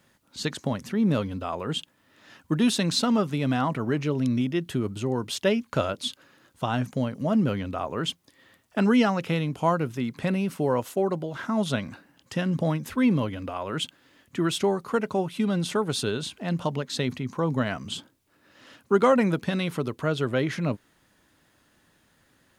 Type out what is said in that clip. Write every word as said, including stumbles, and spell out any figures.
six point three million dollars, reducing some of the amount originally needed to absorb state cuts, five point one million dollars, and reallocating part of the penny for affordable housing, ten point three million dollars, to restore critical human services and public safety programs. Regarding the penny for the preservation of